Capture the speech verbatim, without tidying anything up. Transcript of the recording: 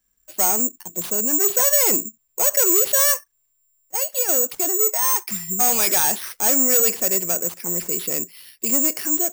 from episode number seven. Welcome, Lisa. Thank you. It's good to be back. Oh my gosh. I'm really excited about this conversation because it comes up